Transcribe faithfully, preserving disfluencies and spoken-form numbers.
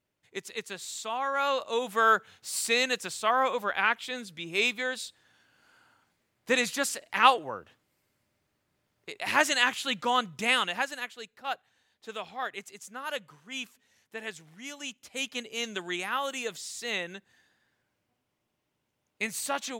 It's, it's a sorrow over sin. It's a sorrow over actions, behaviors that is just outward. It hasn't actually gone down. It hasn't actually cut to the heart. It's, it's not a grief that has really taken in the reality of sin in such a